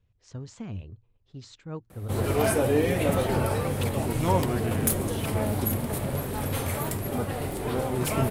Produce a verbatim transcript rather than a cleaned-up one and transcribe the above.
So saying, he stroked the little...